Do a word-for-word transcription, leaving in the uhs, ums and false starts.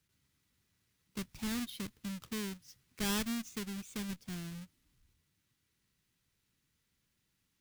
The township includes Garden City Cemetery.